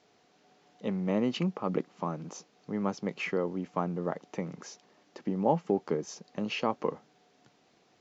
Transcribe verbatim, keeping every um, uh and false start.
in managing public funds we must make sure we fund the right things to be more focused and sharper